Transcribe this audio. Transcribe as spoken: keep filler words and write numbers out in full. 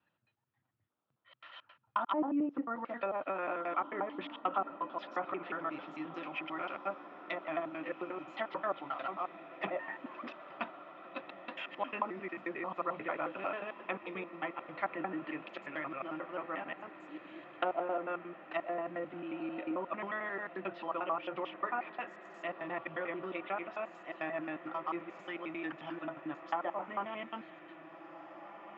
I used to work at a, uh, after a public roughly three months in Georgia, and it was terrible now. One of the things is also really good about it. I mean, I kept it in just around the romance. Um, and the opener is a lot of Georgia practice, and I can really really justice, and obviously we need to have enough staff on it.